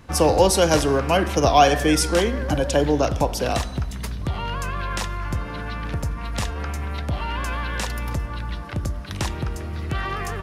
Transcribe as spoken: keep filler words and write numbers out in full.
The console also has a remote for the I F E screen and a table that pops out.